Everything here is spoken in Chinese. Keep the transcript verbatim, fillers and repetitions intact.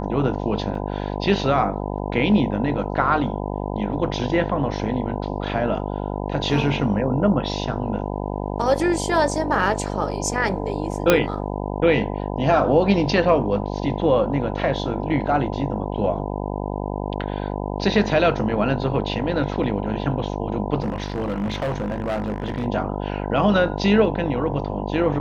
肉的过程。其实啊，给你的那个咖喱，你如果直接放到水里面煮开了，它其实是没有那么香的。哦，就是需要先把它炒一下，你的意思对吗？对，你看，我给你介绍我自己做那个泰式绿咖喱鸡怎么做啊。这些材料准备完了之后，前面的处理我就先不说，我就不怎么说了，什么焯水乱七八糟就不去跟你讲了。然后呢，鸡肉跟牛肉不同，鸡肉是